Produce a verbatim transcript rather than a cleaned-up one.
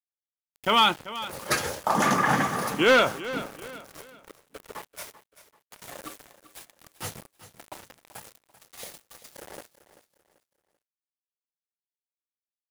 Come on, come on. Yeah, yeah, yeah.